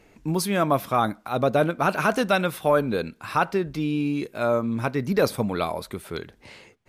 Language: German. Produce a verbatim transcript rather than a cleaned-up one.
muss mich ja mal fragen, aber deine, hatte deine Freundin, hatte die, ähm, hatte die das Formular ausgefüllt?